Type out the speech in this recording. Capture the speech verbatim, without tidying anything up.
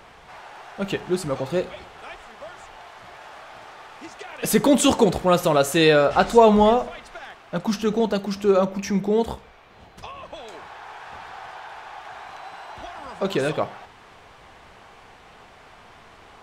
Ok, lui c'est ma contrée. C'est contre sur contre pour l'instant là, c'est euh, à toi à moi. Un coup je te compte, un coup, je te, un coup tu me contres. Ok, d'accord.